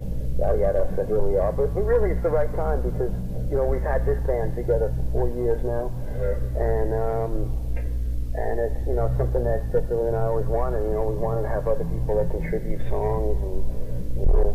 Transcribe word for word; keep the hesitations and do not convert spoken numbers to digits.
I got us, so here we are. But really, it's the right time because, you know, we've had this band together for four years now. And, um, and it's, you know, something that, that Billy and I always wanted. You know, we wanted to have other people that contribute songs and, you know,